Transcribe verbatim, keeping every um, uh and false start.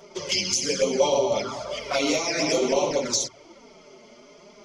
Peace na nawawan, hayali nawawan